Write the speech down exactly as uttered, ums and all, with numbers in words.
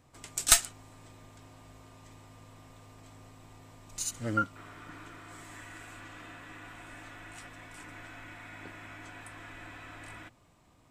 Hang on.